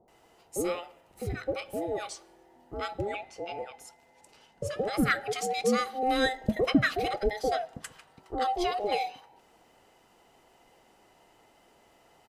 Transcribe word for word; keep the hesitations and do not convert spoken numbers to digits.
So, flip that forward and point inwards. Simple as that, we just need to now put that back in at the bottom and gently